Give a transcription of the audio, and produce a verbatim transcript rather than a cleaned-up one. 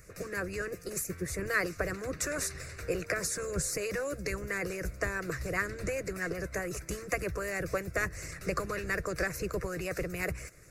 Un avión institucional, para muchos el caso cero de una alerta más grande, de una alerta distinta que puede dar cuenta de cómo el narcotráfico podría permear